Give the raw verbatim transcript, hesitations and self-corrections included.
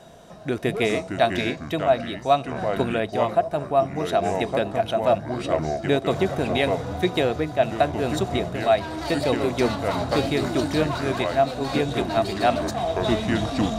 Được thiết kế, trang trí, trưng bày mỹ quan, thuận lợi cho khách tham quan mua sắm tiếp cận các sản phẩm. Được tổ chức thường niên, phiên chợ bên cạnh tăng cường xúc tiến thương mại, kích cầu tiêu dùng, thực hiện chủ trương người Việt Nam ưu tiên dùng hàng Việt Nam.